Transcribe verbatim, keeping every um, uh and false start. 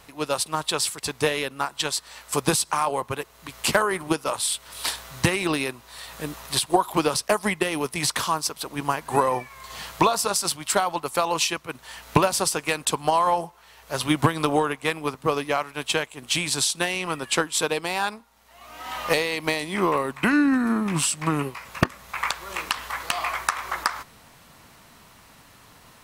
with us, not just for today and not just for this hour, but it be carried with us daily, and, and just work with us every day with these concepts that we might grow. Bless us as we travel to fellowship, and bless us again tomorrow as we bring the word again with Brother Yadrinachek in Jesus' name. And the church said amen. Amen. Amen. You are deuce, man.